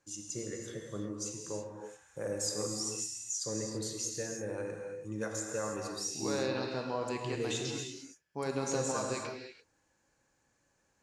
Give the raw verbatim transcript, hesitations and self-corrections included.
visiter. Elle est très connue aussi pour euh, son, son écosystème euh, universitaire, mais aussi Ouais, notamment avec M I T. Ouais, notamment avec ça.